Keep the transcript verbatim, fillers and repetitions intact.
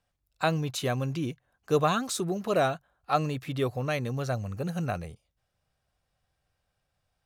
आं मिथियामोन दि गोबां सुबुंफोरा आंनि भिडिअ'खौ नायनो मोजां मोनगोन होन्नानै।